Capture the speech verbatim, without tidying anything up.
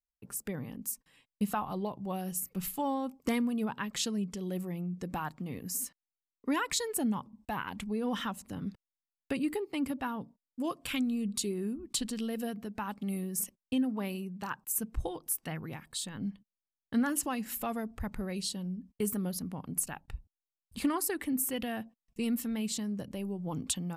experience. It felt a lot worse before than when you were actually delivering the bad news. Reactions are not bad, we all have them, but you can think about what can you do to deliver the bad news in a way that supports their reaction. And that's why thorough preparation is the most important step. You can also consider the information that they will want to know.